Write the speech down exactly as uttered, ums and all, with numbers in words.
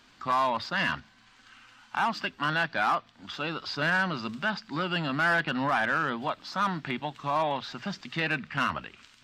call Sam. I'll stick my neck out and say that Sam is the best living American writer of what some people call sophisticated comedy.